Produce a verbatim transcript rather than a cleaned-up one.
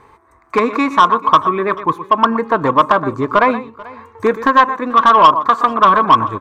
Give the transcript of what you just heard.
कई कई साधु खटुली पुष्पमंडित देवता विजे कराई तीर्थयात्री अर्थ संग्रह में मनोयोग